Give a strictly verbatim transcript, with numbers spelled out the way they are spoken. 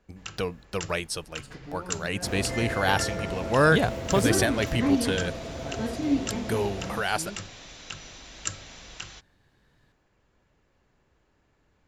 the the rights of like worker rights, basically harassing people at work. Yeah, because they sent like people to go harass them.